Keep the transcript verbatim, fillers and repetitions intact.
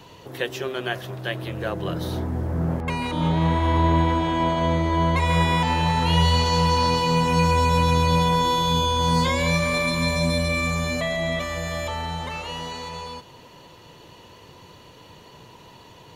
Catch you on the next one. Thank you and God bless.